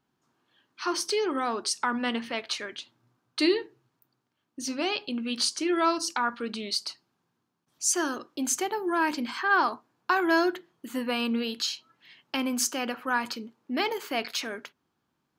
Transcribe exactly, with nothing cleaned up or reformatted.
How steel rods are manufactured. two. The way in which steel rods are produced. So, instead of writing how, I wrote the way in which. And instead of writing manufactured,